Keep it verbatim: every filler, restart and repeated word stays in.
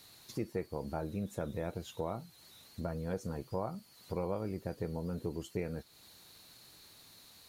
Existitzeko baldintza beharrezkoa, baino ez nahikoa, probabilitate momentu guztien